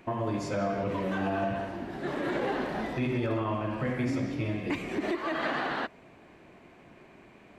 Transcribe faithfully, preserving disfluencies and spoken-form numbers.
Normally, Sarah, when you're mad, leave me alone and bring me some candy.